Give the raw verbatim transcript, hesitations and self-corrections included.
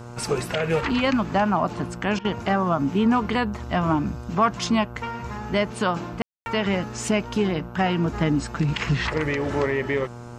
svoj stadion. I jednog dana otac kaže, evo vam vinograd, evo vam voćnjak, deco, testere, sekire, pravimo tenisko igrište. Prvi ugovor je bio